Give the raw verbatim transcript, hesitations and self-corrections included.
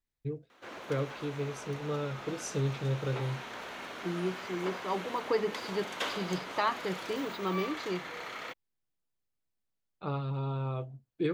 Viu? Foi algo que veio, assim, de uma crescente, né, pra gente. Isso, isso. Alguma coisa que te de te destaque, assim, ultimamente? Ah, eu